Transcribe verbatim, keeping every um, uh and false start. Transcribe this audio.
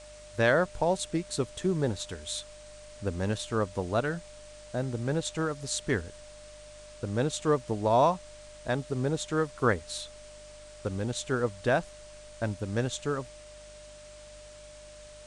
There, Paul speaks of two ministers, the minister of the letter and the minister of the Spirit, the minister of the law and the minister of grace, the minister of death and the minister of